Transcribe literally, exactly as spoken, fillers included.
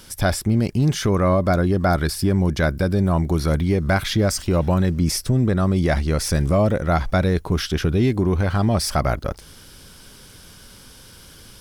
تصمیم این شورا برای بررسی مجدد نامگذاری بخشی از خیابان بیستون به نام یحیی سنوار رهبر کشته شده گروه حماس خبر داد.